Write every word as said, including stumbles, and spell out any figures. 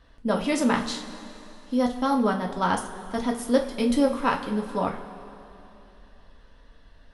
No, here's a match. He had found one at last that had slipped into a crack in the floor.